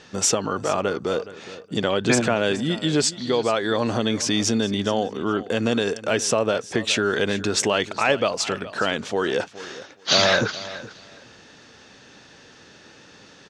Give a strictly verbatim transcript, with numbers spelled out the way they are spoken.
the summer about it, but you know, it just kind of you, you just go about your own hunting season, and you don't. Re- and then it, I saw that picture, and it just like I about started crying for you. Uh,